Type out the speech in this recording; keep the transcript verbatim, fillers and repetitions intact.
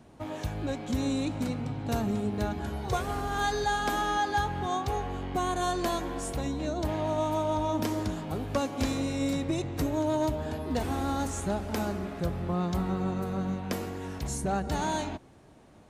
Naghihintay na maalala mo para lang sa'yo. Ang pag-ibig ko nasaan ka man, sana'y